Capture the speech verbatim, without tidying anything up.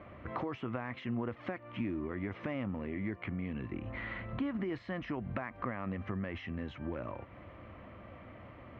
A course of action would affect you or your family or your community. Give the essential background information as well.